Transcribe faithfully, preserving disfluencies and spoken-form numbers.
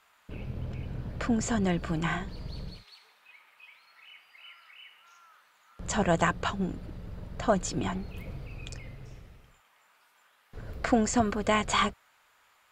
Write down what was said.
풍선을 부나. 저러다 펑 터지면 풍선보다 작